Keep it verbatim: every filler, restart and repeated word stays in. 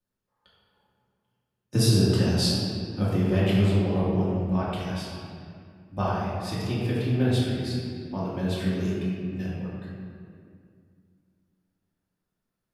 This is a test of the Evangelism one oh one podcast by sixteen fifteen Ministries on the Ministry League Network.